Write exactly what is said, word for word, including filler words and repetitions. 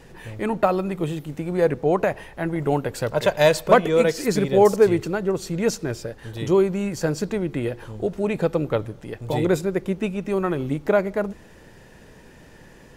ਇਹਨੂੰ ਟਾਲਣ ਦੀ ਕੋਸ਼ਿਸ਼ ਕੀਤੀ ਕਿ ਵੀ ਇਹ ਰਿਪੋਰਟ ਹੈ ਐਂਡ ਵੀ ਡੋਂਟ ਐਕਸੈਪਟ। ਅੱਛਾ, ਐਸ ਪਰ ਯੂਰ ਐਕਸਪੀਰੀਅੰਸ ਇਸ ਰਿਪੋਰਟ ਦੇ ਵਿੱਚ ਨਾ ਜੋ ਸੀਰੀਅਸਨੈਸ ਹੈ, ਜੋ ਇਹਦੀ ਸੈਂਸਿਟੀਵਿਟੀ ਹੈ, ਉਹ ਪੂਰੀ ਖਤਮ ਕਰ ਦਿੱਤੀ ਹੈ। ਕਾਂਗਰਸ ਨੇ ਤੇ ਕੀਤੀ ਕੀਤੀ ਉਹਨਾਂ ਨੇ ਲੀਕ ਕਰਾ ਕੇ ਕਰ